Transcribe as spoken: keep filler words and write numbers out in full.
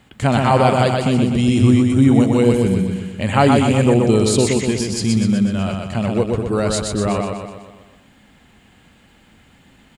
kind of how that hike came to be, who you, who you went with, and, and how you handled the social distancing, and then uh, kind of what progressed throughout.